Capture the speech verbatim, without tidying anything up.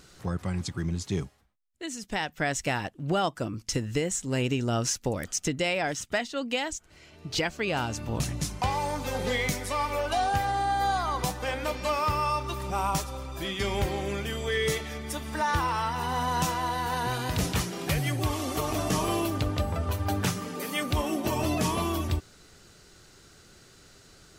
before a finance agreement is due. This is Pat Prescott. Welcome to This Lady Loves Sports. Today, our special guest, Jeffrey Osborne. On the wings of love, up and above the clouds, the only way to fly. And you woo, woo, woo. And you woo, woo, woo.